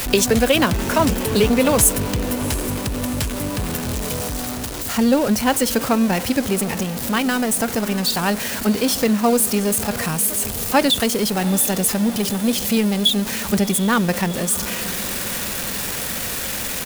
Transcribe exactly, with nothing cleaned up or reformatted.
Ich bin Verena. Komm, legen wir los. Hallo und herzlich willkommen bei People Pleasing A D. Mein Name ist Doktor Verena Stahl und ich bin Host dieses Podcasts. Heute spreche ich über ein Muster, das vermutlich noch nicht vielen Menschen unter diesem Namen bekannt ist.